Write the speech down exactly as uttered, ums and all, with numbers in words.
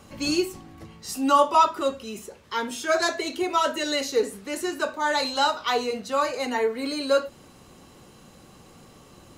These snowball cookies, I'm sure that they came out delicious. This is the part I love, I enjoy, and I really look